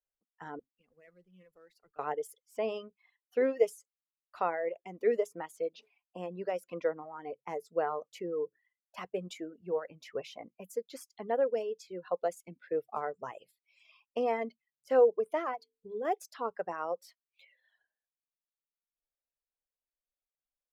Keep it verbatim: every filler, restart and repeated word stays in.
um, you know, whatever the universe or God is saying through this card and through this message. And you guys can journal on it as well to tap into your intuition. It's a, just another way to help us improve our life. And so with that, let's talk about